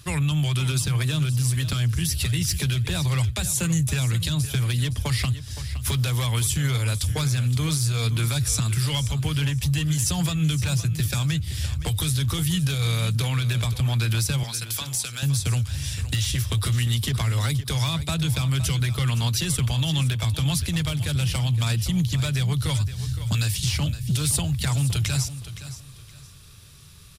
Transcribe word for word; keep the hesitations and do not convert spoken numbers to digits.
Pour le nombre de Deux-Sèvriens de dix-huit ans et plus qui risquent de perdre leur passe sanitaire le quinze février prochain, faute d'avoir reçu la troisième dose de vaccin. Toujours à propos de l'épidémie, cent vingt-deux classes étaient fermées pour cause de Covid dans le département des Deux-Sèvres en cette fin de semaine, selon les chiffres communiqués par le rectorat. Pas de fermeture d'école en entier, cependant, dans le département, ce qui n'est pas le cas de la Charente-Maritime qui bat des records en affichant deux cent quarante classes.